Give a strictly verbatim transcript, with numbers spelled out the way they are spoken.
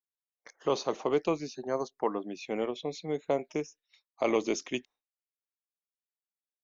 Los alfabetos diseñados por los misioneros son semejantes a los descritos.